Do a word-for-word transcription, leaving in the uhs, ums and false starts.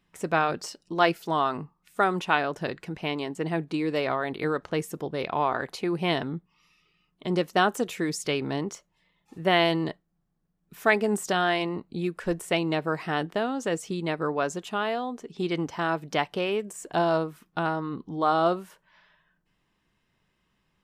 It's about lifelong, from childhood companions and how dear they are and irreplaceable they are to him. And if that's a true statement, then Frankenstein, you could say, never had those, as he never was a child. He didn't have decades of um, love